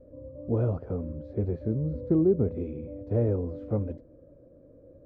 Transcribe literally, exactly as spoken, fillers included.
Welcome, citizens, to Liberty, Tales from the